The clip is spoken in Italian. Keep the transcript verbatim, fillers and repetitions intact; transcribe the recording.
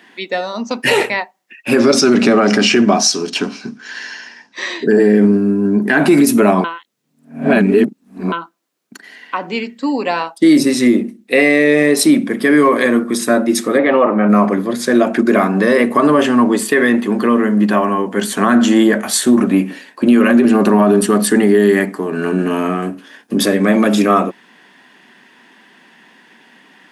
vita, non so perché. E forse perché aveva il cachet basso, perciò. Ehm, anche Chris Brown. Ah. Eh, ah. Addirittura? Sì, sì, sì. Eh, sì, perché avevo, ero in questa discoteca enorme a Napoli, forse è la più grande, e quando facevano questi eventi comunque loro invitavano personaggi assurdi, quindi io veramente mi sono trovato in situazioni che, ecco, non, non mi sarei mai immaginato.